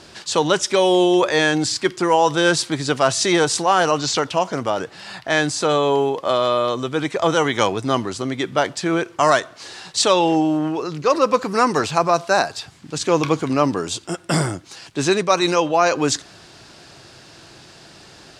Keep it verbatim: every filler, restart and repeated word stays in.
So let's go and skip through all this, because if I see a slide, I'll just start talking about it. And so uh, Leviticus, oh, there we go, with Numbers. Let me get back to it. All right. So go to the book of Numbers. How about that? Let's go to the book of Numbers. Does anybody know why it was